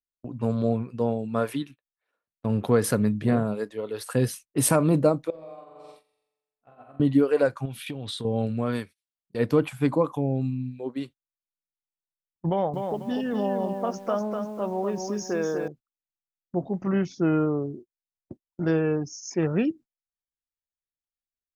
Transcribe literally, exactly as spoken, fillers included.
ou dans mon dans ma ville. Donc ouais, ça m'aide bien Ouais. à réduire le stress et ça m'aide un peu à améliorer la confiance en moi-même. Et toi, tu fais quoi comme hobby? Bon, hobby, mon passe-temps favori ici, c'est beaucoup plus euh, les séries.